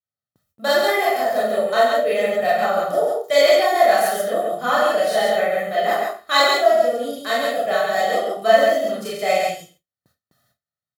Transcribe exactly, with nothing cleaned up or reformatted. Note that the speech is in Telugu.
బంగాళాఖాతంలో అల్పపీడన ప్రభావంతో తెలంగాణ రాష్ట్రంలో భారీ వర్షాలు పడడం వల్ల హైదరాబాద్లోని అనేక ప్రాంతాల్లో వరదలు ముంచెత్తాయి.